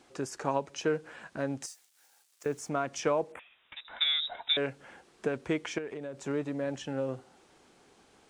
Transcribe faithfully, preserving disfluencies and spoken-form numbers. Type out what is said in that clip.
the sculpture, and that's my job. The picture in a three-dimensional